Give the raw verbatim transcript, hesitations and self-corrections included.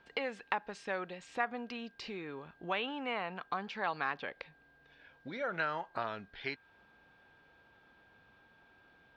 Is episode seventy-two, weighing in on trail magic. We are now on page